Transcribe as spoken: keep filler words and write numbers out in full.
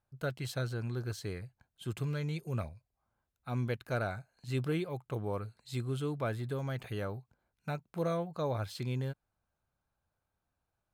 ततीसाजों लोगोसे जथुमनायनि उनाव, आम्बेडकरआ जिब्रै अक्टबर जिगुजौ बाजिद' मायथाइयाव नागपुराव गाव हारसिङैनो